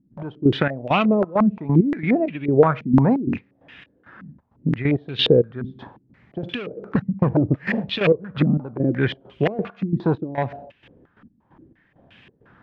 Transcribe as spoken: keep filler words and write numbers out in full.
Jesus was saying, why am I washing you? You need to be washing me. And Jesus said, just, just do it. So John the Baptist washed Jesus off